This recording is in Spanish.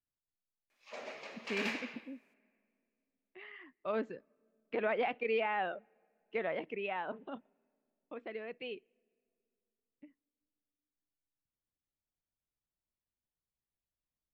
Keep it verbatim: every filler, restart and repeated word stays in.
Sí. O sea, que lo hayas criado, que lo hayas criado. O salió de ti.